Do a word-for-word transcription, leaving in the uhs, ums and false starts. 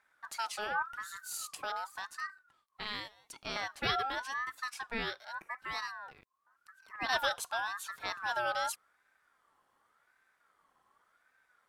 teacher because it's twenty thirty. And uh, try to imagine the future by incorporating whatever experience you've had, whether it is